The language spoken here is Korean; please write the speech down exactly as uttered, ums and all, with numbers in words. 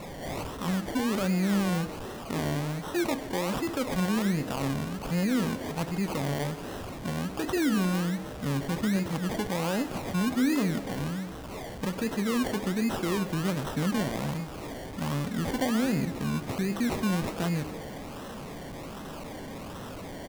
앙탈이라는 어, 한국과 함께 공연합니다. 공연이 아들이죠. 어, 끝있는 재생을 잡으셔서 작품을 보는 겁니다. 이렇게 지금 그 조금씩 늘려놨으면 돼요. 어, 이 시간은 좀 즐기시는 시간이고